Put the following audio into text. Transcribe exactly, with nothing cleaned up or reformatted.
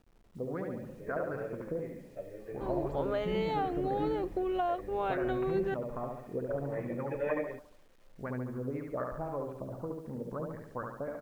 The wind doubtless dictates that it will ผมไม่ได้อยากรู้แต่กูรักมันนะมึงจะ When we relieved our paddles by hoisting the blanket for a sail.